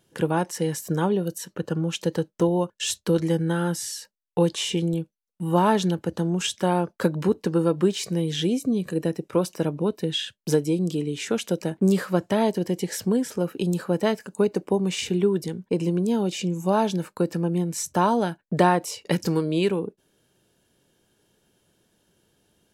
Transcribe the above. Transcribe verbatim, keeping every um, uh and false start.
открываться и останавливаться, потому что это то, что для нас очень важно, потому что как будто бы в обычной жизни, когда ты просто работаешь за деньги или еще что-то, не хватает вот этих смыслов и не хватает какой-то помощи людям. И для меня очень важно в какой-то момент стало дать этому миру